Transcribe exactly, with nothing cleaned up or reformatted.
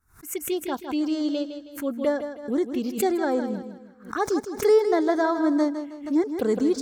കഫ്റ്റീരിയയിലെ food ഒരു തിരിച്ചറിവായിരുന്നു. അത് ഇത്രയും നല്ലതാവുമെന്ന് ഞാൻ പ്രതീക്ഷിച്ചില്ല.